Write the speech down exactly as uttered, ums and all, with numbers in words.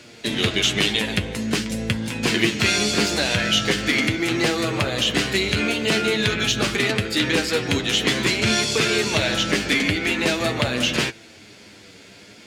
Любишь меня? Ведь ты не знаешь, как ты меня ломаешь. Ведь ты меня не любишь, но хрен тебя забудешь. Ведь ты не понимаешь, как ты меня ломаешь.